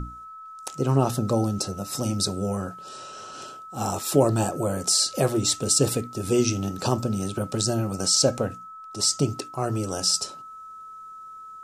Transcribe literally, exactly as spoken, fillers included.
they don't often go into the Flames of War uh, format where it's every specific division and company is represented with a separate, distinct army list.